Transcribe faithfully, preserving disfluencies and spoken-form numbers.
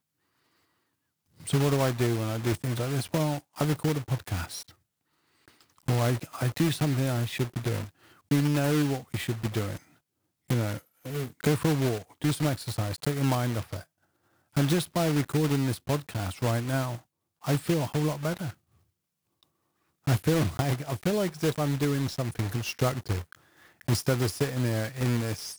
So what do I do when I do things like this? Well, I record a podcast. Or I, I do something I should be doing. We know what we should be doing. You know, go for a walk, do some exercise, take your mind off it. And just by recording this podcast right now, I feel a whole lot better. I feel like I feel like as if I'm doing something constructive instead of sitting there in this